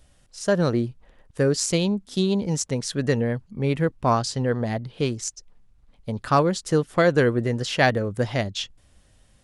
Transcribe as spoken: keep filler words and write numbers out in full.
Suddenly, those same keen instincts within her made her pause in her mad haste, and cower still farther within the shadow of the hedge.